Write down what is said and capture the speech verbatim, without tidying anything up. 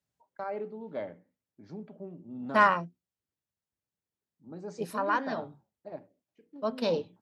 Cair do lugar, junto com não. Tá. Mas assim, E falar não. É, tipo, Ok. não.